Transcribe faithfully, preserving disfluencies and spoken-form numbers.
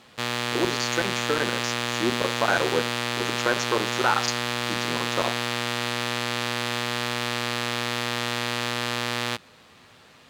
There was a strange furnace, fueled by firewood, with a transparent flask heating on top.